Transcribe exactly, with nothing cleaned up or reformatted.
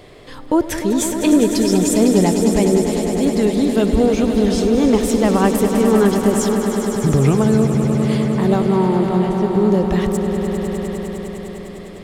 Autrice et metteuse en scène de la compagnie Les Deux Rives. Bonjour Virginie, merci d'avoir accepté mon invitation. Bonjour Mario. Alors dans, dans la seconde partie